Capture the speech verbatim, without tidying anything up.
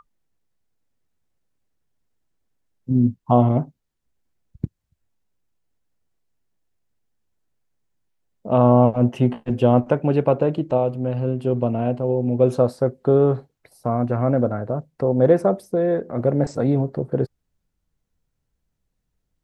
हम्म, हाँ हाँ। आ, ठीक है, जहाँ तक मुझे पता है कि ताजमहल जो बनाया था वो मुगल शासक शाहजहां ने बनाया था, तो मेरे हिसाब से अगर मैं सही हूँ तो फिर